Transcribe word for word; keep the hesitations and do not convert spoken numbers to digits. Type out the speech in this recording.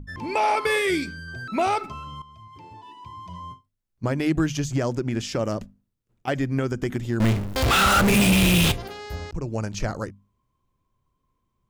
Mommy! Mom! My neighbors just yelled at me to shut up. I didn't know that they could hear me. Mommy! Put a one in chat right.